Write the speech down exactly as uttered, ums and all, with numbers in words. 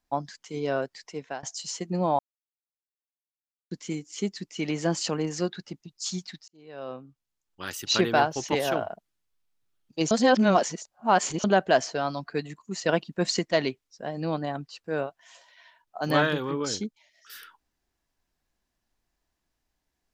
En tout est, heu, tout est vaste. Tu sais, nous, en tout est tu sais, tout est les uns sur les autres, tout est petit, tout est, hem, Ouais, c'est je pas sais les mêmes pas, c'est, heu, proportions. mais c'est ils ont de la place, eux, hein, donc heu, du coup, c'est vrai qu'ils peuvent s'étaler. C'est vrai, nous, on est un petit peu, heu, on est un peu Ouais, ouais, plus ouais. petits.